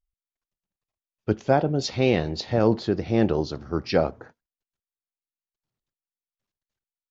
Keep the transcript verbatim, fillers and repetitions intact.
But Fatima's hands held to the handles of her jug.